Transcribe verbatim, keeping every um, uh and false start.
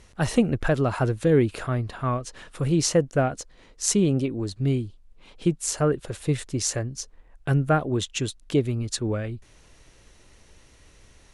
I think the peddler had a very kind heart, for he said that, seeing it was me, he'd sell it for fifty cents, and that was just giving it away.